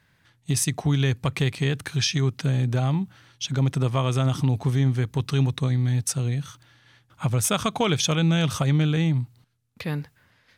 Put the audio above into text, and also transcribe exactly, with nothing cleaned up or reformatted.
יש סיכוי לפקקת, קרישיות דם, שגם את הדבר הזה אנחנו עוקבים ופותרים אותו אם צריך. אבל סך הכל אפשר לנהל חיים מלאים. כן.